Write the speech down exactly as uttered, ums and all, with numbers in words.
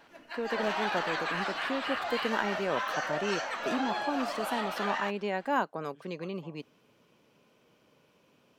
究的な文化というと、本当に究極的なアイデアを語り、今今日でさえもそのアイデアがこの国々に響いて